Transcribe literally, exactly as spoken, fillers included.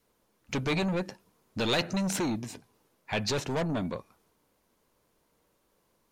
To begin with, the Lightning Seeds had just one member.